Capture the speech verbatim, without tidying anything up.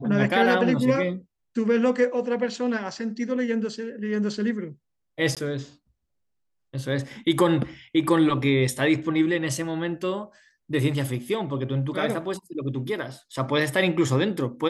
una vez cara, que ves la película, no sé qué. Tú ves lo que otra persona ha sentido leyendo ese, leyendo ese libro. Eso es. Eso es. Y con, y con lo que está disponible en ese momento de ciencia ficción, porque tú en tu claro. cabeza puedes hacer lo que tú quieras. O sea, puedes estar incluso dentro.